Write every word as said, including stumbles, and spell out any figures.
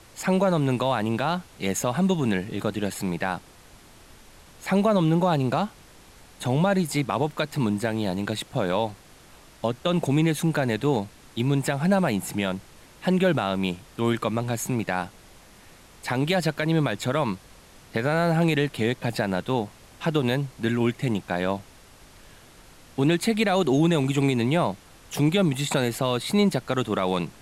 상관없는 거 아닌가? 에서 한 부분을 읽어드렸습니다. 상관없는 거 아닌가? 정말이지 마법 같은 문장이 아닌가 싶어요. 어떤 고민의 순간에도 이 문장 하나만 있으면 한결 마음이 놓일 것만 같습니다. 장기하 작가님의 말처럼 대단한 항해를 계획하지 않아도 파도는 늘 올 테니까요. 오늘 책이라웃 오은의 옹기종리는요, 중견 뮤지션에서 신인 작가로 돌아온